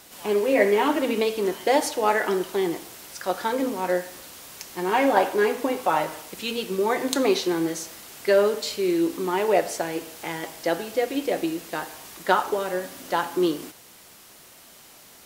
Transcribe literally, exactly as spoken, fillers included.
And we are now going to be making the best water on the planet. It's called Kangen water, and I like nine point five. If you need more information on this, go to my website at w w w dot got water dot me.